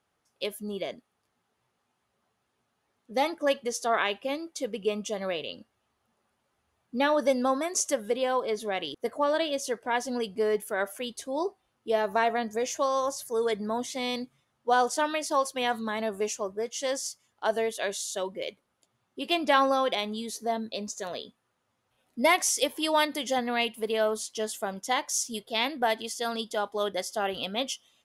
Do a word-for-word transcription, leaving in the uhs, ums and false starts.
if needed. Then click the star icon to begin generating. Now within moments, the video is ready. The quality is surprisingly good for a free tool. You have vibrant visuals, fluid motion. While some results may have minor visual glitches, others are so good. You can download and use them instantly. Next, if you want to generate videos just from text, you can, but you still need to upload a starting image.